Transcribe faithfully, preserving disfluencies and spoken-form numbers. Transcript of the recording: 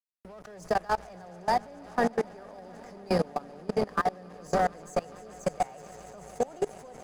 Workers dug up an eleven hundred year old canoe on the Weedon Island Preserve in Saint Pete today. The forty foot